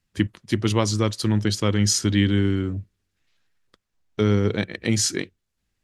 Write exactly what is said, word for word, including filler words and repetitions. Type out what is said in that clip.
Tipo, tipo, as bases de dados tu não tens de estar a inserir. eh, eh, em,